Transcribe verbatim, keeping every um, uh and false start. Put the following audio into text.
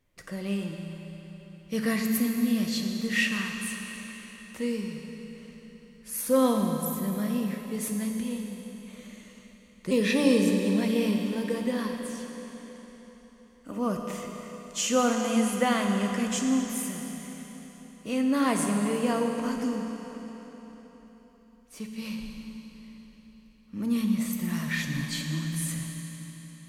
Колени, и, кажется, нечем дышать. Ты, солнце моих песнопений, ты жизни моей благодать. Вот черные здания качнутся, и на землю я упаду. Теперь мне не страшно очнуться.